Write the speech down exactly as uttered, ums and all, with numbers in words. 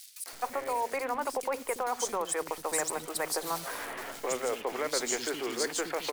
Αυτό το πυρηνομέτωπο που έχει και τώρα φουντώσει, όπως το βλέπουμε στους δέκτες μας. Βεβαίως, το βλέπετε και εσείς στους δέκτες σας.